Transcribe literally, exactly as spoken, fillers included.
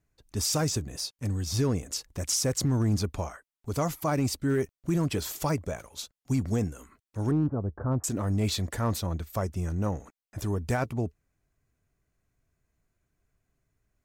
decisiveness, and resilience that sets Marines apart. With our fighting spirit, we don't just fight battles, we win them. Marines are the constant our nation counts on to fight the unknown. And through adaptable